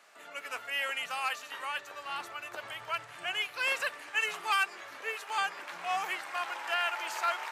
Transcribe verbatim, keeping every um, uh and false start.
Look at the fear in his eyes as he rides to the last one. It's a big one, and he clears it, and he's won. He's won. Oh, his mum and dad will be so